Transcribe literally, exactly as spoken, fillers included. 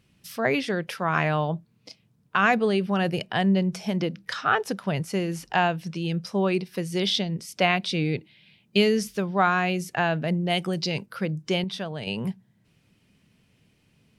Fraser trial, I believe one of the unintended consequences of the employed physician statute is the rise of a negligent credentialing.